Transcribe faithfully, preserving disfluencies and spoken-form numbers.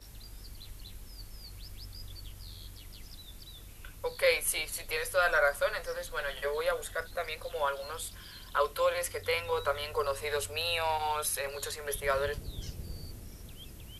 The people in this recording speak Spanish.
Ok, sí, sí, tienes toda la razón. Entonces, bueno, yo voy a buscar también como algunos autores que tengo, también conocidos míos, eh, muchos investigadores